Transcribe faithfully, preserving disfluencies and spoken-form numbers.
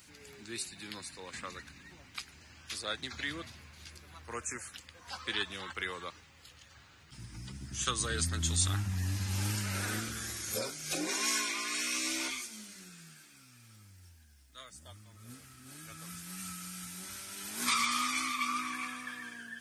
двести девяносто лошадок. Задний привод против переднего привода. Все, заезд начался. Давай старт.